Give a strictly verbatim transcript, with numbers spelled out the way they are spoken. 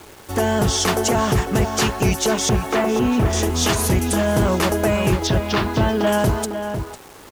的暑假，买记忆交水杯，十岁的我背着装断了。